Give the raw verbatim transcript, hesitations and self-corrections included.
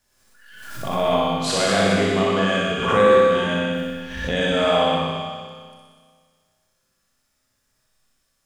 Um, so I got to give my man the credit, man. And um,